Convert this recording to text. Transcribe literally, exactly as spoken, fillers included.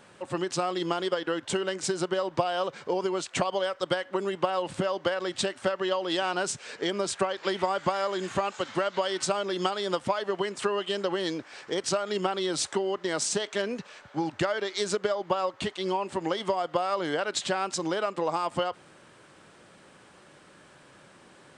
From It's Only Money, they drew two lengths Isabel Bale. Oh, there was trouble out the back. Winry Bale fell badly. Check Fabriolianus in the straight. Levi Bale in front, but grabbed by It's Only Money, and the favourite went through again to win. It's Only Money has scored. Now second will go to Isabel Bale, kicking on from Levi Bale, who had its chance and led until half out.